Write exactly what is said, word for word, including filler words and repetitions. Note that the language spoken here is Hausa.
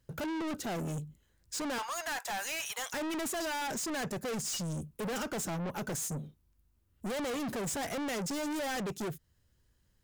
kallo tare, suna murna tare idan an yi nasara, suna takaici idan aka samu akasi. Yanayin kan sa 'yan Najeriya da ke